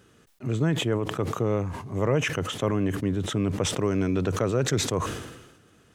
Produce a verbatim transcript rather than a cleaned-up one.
Вы знаете, я вот как врач, как сторонник медицины, построенной на доказательствах,